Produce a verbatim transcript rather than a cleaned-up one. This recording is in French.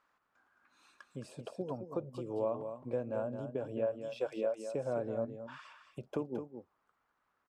Il se trouve en Côte d'Ivoire, Ghana, Liberia, Nigeria, Sierra Leone et Togo.